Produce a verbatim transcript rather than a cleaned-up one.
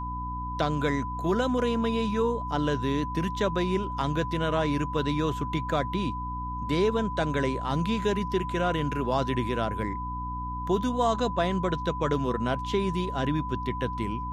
தங்கள் குலமுறைமையையோ அல்லது திருச்சபையில் அங்கத்தினராயிருப்பதையோ சுட்டிக்காட்டி தேவன் தங்களை அங்கீகரித்திருக்கிறார் என்று வாதிடுகிறார்கள். பொதுவாக பயன்படுத்தப்படும் ஒரு நற்செய்தி அறிவிப்பு திட்டத்தில்